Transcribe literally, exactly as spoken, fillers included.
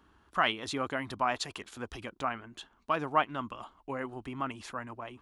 Pray, as you are going to buy a ticket for the Piggot Diamond, buy the right number, or it will be money thrown away.